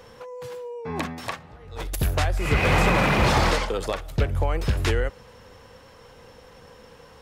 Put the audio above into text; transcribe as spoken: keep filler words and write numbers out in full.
Prices of cryptos like Bitcoin, Ethereum.